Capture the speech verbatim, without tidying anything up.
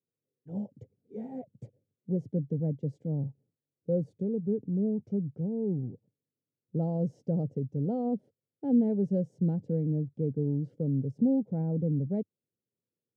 "Not yet," whispered the registrar. "There's still a bit more to go." Lars started to laugh, and there was a smattering of giggles from the small crowd in the red